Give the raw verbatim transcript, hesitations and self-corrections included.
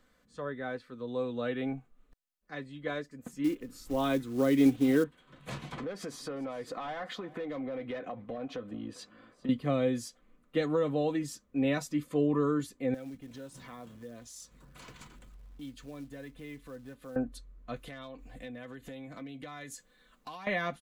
Sorry guys for the low lighting. As you guys can see, it slides right in here. This is so nice. I actually think I'm gonna get a bunch of these because get rid of all these nasty folders and then we can just have this. Each one dedicated for a different account and everything. I mean, guys, I absolutely